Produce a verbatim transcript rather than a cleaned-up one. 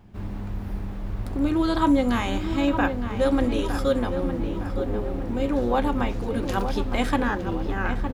กูไม่รู้จะทำยังไงให้แบบเรื่องมันดีขึ้นอะมึงไม่รู้ว่าทำไมกูถึงทำผิดได้ขนาดนี้